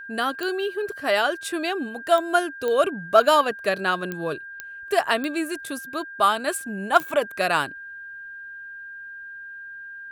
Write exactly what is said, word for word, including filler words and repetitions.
ناکٲمی ہنٛد خیال چھ مےٚ مکمل طور بغاوت کرناون وول تہٕ امہ وز چھس بہٕ پانس نفرت کران۔